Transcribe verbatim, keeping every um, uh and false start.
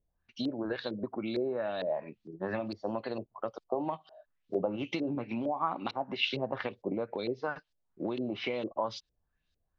كتير ودخل بكليه يعني زي ما بيسموها كده من كليات القمه، وبقيه المجموعه ما حدش فيها دخل كليه كويسه، واللي شال اصلا